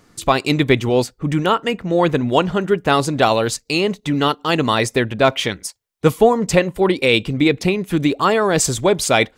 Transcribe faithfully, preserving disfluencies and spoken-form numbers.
by individuals who do not make more than one hundred thousand dollars and do not itemize their deductions. The Form ten forty A can be obtained through the I R S's website